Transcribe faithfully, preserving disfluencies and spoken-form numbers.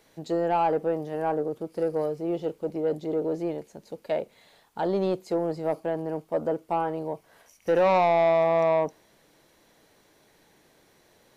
In generale, poi in generale con tutte le cose, io cerco di reagire così, nel senso, ok, all'inizio uno si fa prendere un po' dal panico, però